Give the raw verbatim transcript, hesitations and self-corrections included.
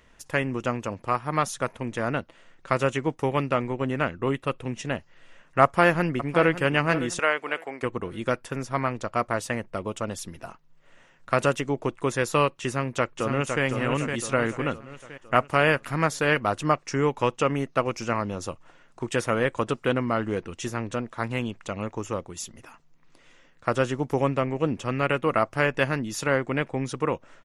팔레스타인 무장정파 하마스가 통제하는 가자지구 보건당국은 이날 로이터 통신에 라파의 한 민가를 겨냥한 이스라엘군의 공격으로 이 같은 사망자가 발생했다고 전했습니다. 가자지구 곳곳에서 지상작전을 수행해온 이스라엘군은 라파에 하마스의 마지막 주요 거점이 있다고 주장하면서 국제사회에 거듭되는 만류에도 지상전 강행 입장을 고수하고 있습니다. 가자지구 보건당국은 전날에도 라파에 대한 이스라엘군의 공습으로